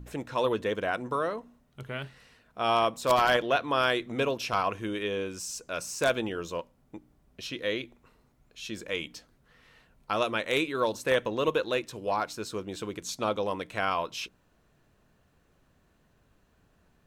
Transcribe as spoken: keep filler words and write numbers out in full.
in Color with David Attenborough. Okay. Uh, so I let my middle child, who is uh, seven years old, is she eight? She's eight. I let my eight-year-old stay up a little bit late to watch this with me so we could snuggle on the couch.